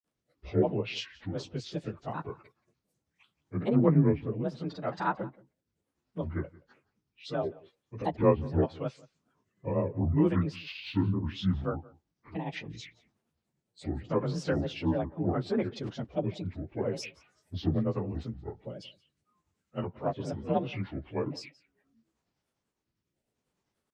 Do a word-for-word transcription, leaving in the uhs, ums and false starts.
publish to a specific topic. And anyone who goes to listen to that topic will get it. So that helps with uh, removing certain receiver connections. So it's not necessarily sure like who I'm sending it to, because I'm publishing to a place, and so another will listen to a place. And a process of publishing to a place